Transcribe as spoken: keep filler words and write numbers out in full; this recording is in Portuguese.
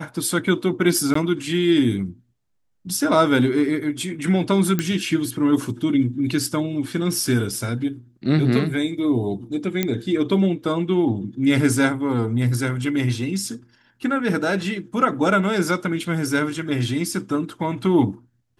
Só que eu tô precisando de, de sei lá, velho, eu- eu- de, de montar uns objetivos para o meu futuro em, em questão financeira, sabe? Eu tô Uhum. vendo, eu tô vendo aqui, eu tô montando minha reserva, minha reserva de emergência, que na verdade, por agora não é exatamente uma reserva de emergência, tanto quanto